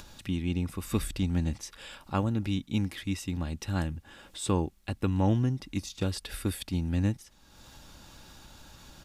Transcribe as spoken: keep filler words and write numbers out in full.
be reading for fifteen minutes. I want to be increasing my time. So at the moment, it's just fifteen minutes.